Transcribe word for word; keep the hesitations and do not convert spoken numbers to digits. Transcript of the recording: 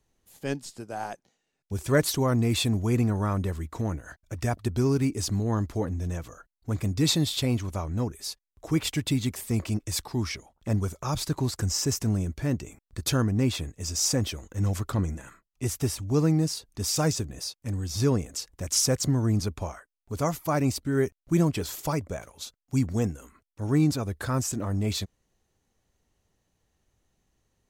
fence to that. With threats to our nation waiting around every corner, adaptability is more important than ever. When conditions change without notice, quick strategic thinking is crucial. And with obstacles consistently impending, determination is essential in overcoming them. It's this willingness, decisiveness, and resilience that sets Marines apart. With our fighting spirit, we don't just fight battles, we win them. Marines are the constant our nation...